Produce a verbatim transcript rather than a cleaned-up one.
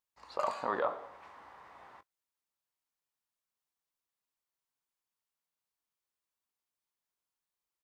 So here we go.